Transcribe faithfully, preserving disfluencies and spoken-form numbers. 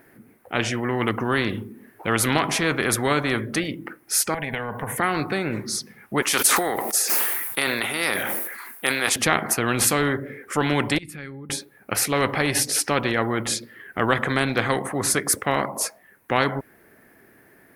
As you will all agree, there is much here that is worthy of deep study. There are profound things which are taught in here, in this chapter. And so for a more detailed, a slower paced study, I would I recommend a helpful six-part Bible